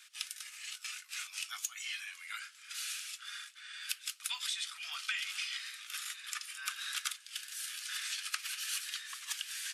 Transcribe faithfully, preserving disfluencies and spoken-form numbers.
That way, there we go. The box is quite big. Uh,